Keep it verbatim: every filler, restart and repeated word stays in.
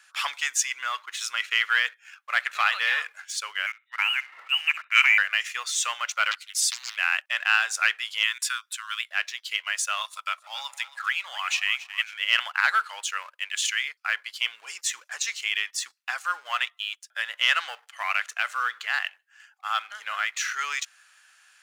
pumpkin seed milk, which is my favorite when I could find oh, yeah. it. So good. And I feel so much better consuming that. And as I began to, to really educate myself about all of the greenwashing in the animal agricultural industry, I became way too educated to ever want to eat an animal product ever again. Um, you know, I truly